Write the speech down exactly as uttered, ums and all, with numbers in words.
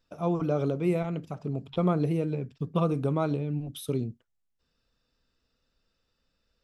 او الاغلبيه يعني بتاعت المجتمع اللي هي اللي بتضطهد الجماعه اللي هي المبصرين.